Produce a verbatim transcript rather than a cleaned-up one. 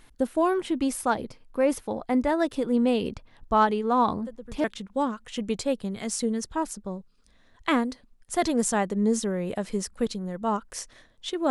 The form should be slight, graceful, and delicately made, body long. The projected walk should be taken as soon as possible, and, setting aside the misery of his quitting their box, she was